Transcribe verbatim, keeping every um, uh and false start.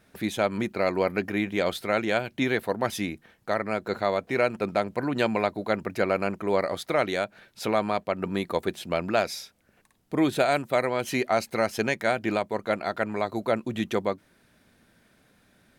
Visa mitra luar negeri di Australia direformasi karena kekhawatiran tentang perlunya melakukan perjalanan keluar Australia selama pandemi covid sembilan belas. Perusahaan farmasi AstraZeneca dilaporkan akan melakukan uji coba